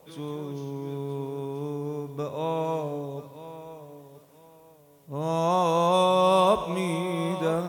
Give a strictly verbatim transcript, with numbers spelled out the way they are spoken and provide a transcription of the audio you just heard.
تو به آب آب میدم